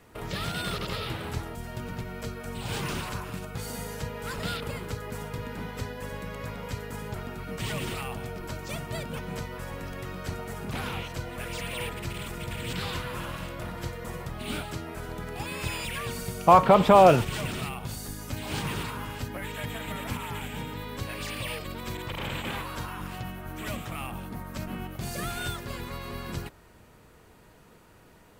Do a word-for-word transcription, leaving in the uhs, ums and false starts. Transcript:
Oh, komm schon!